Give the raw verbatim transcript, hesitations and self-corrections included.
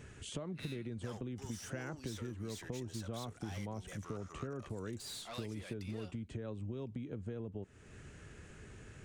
Some Canadians are believed to be trapped as Israel closes off the Hamas-controlled territory. Crowley says more details will be available.